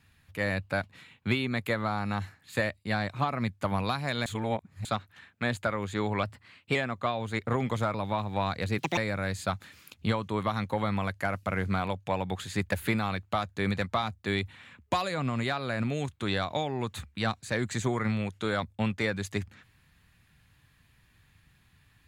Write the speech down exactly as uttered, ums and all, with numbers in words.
että viime keväänä se jäi harmittavan lähelle Sulussa mestaruusjuhlat. Hieno kausi, runkosarjalla vahvaa ja sitten playereissa joutui vähän kovemmalle kärppäryhmään ja loppujen lopuksi sitten finaalit päättyi, miten päättyi. Paljon on jälleen muuttujia ollut ja se yksi suurin muuttuja on tietysti